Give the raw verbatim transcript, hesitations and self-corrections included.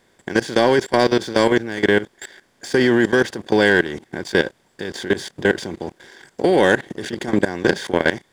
And this is always positive, this is always negative. So you reverse the polarity. That's it. It's, it's dirt simple. Or, if you come down this way,